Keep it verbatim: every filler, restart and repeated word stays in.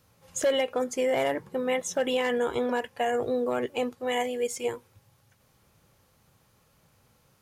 Se le considera el primer soriano en marcar un gol en Primera División.